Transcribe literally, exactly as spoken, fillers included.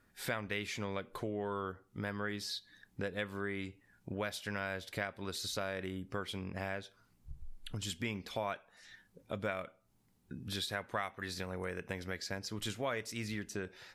foundational, like core memories that every westernized capitalist society person has, which is being taught about just how property is the only way that things make sense, which is why it's easier to